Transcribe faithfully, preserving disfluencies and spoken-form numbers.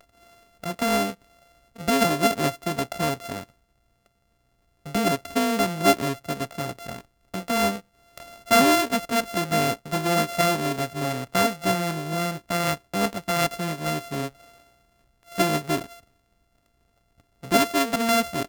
Okay? Be a witness to the concept. Be a kingdom witness to the concept. Okay? So here's the scripture that the Lord showed me this morning. First John one five, Amplified Translation, says this. This is the message